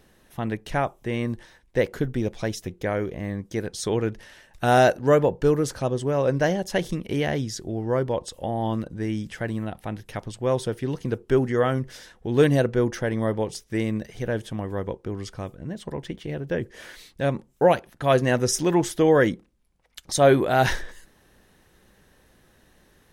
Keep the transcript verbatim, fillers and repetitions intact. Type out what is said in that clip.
funded cup, then that could be the place to go and get it sorted. Uh, Robot Builders Club as well, and they are taking E As or robots on the Trading in Nut Funded Cup as well. So if you're looking to build your own or learn how to build trading robots, then head over to my Robot Builders Club, and that's what I'll teach you how to do. Um, right, guys, now this little story. So uh,